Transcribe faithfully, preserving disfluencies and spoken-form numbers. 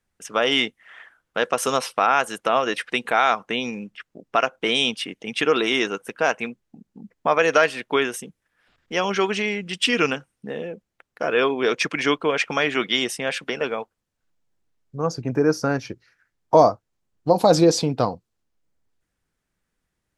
Você vai, vai passando as fases e tal, daí, tipo, tem carro, tem, tipo, parapente, tem tirolesa, tem- cara, tem uma variedade de coisas, assim. E é um jogo de, de tiro, né? É, cara, é o, é o tipo de jogo que eu acho que eu mais joguei, assim, eu acho bem legal. Nossa, que interessante. Ó, vamos fazer assim então.